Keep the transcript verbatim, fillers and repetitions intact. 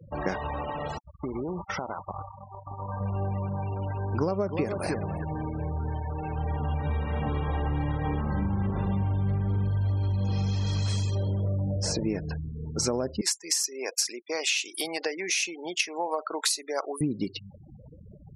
Кирилл Шарапов. Глава первая. Свет. Золотистый свет, слепящий и не дающий ничего вокруг себя увидеть.